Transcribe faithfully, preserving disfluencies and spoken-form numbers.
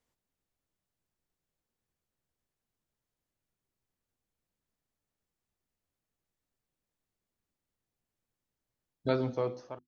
لازم تقعد تتفرج